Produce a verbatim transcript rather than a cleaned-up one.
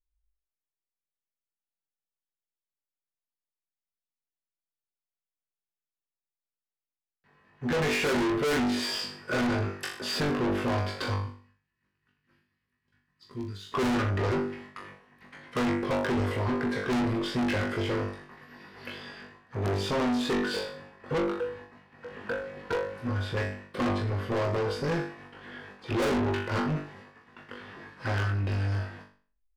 I'm going to show you a very uh, simple flight tone. It's called the Scream and Blow. Very popular flight, particularly among sea catfisher. I've got a size six hook. Nicely planting my fly base there. It's a low water pattern, and uh,